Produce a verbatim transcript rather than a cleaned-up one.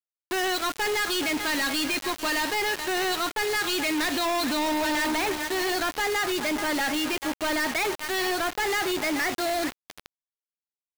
Rapallariden, palaride, pourquoi la belle feu? Rapallariden, madondon, la belle feu. Rapallariden, palaride, pourquoi la belle feu? Rapallariden, madondon.